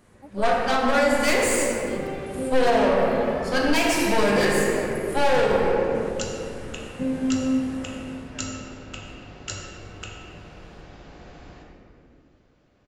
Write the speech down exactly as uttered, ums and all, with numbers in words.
What number is this? four. So next word is four.